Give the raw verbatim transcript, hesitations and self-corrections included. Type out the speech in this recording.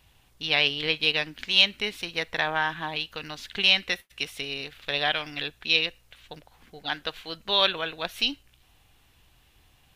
y ahí le llegan clientes. Ella trabaja ahí con los clientes que se fregaron el pie fu- jugando fútbol o algo así.